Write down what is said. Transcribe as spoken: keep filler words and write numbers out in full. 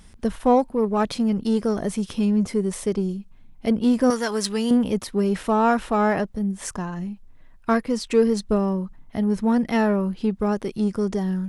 The folk were watching an eagle as he came into the city, an eagle that was winging its way far, far up in the sky. Arcas drew his bow, and with one arrow he brought the eagle down.